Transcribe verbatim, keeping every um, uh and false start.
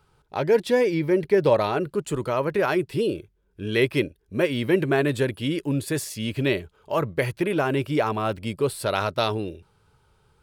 اگرچہ ایونٹ کے دوران کچھ رکاوٹیں آئی تھیں لیکن میں ایونٹ مینیجر کی ان سے سیکھنے اور بہتری لانے کی آمادگی کو سراہتا ہوں۔